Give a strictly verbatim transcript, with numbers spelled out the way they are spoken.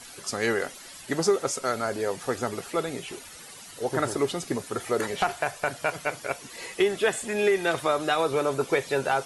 some area. Give us a, a, an idea of, for example, the flooding issue. What kind of solutions came up for the flooding issue? Interestingly enough, um, that was one of the questions asked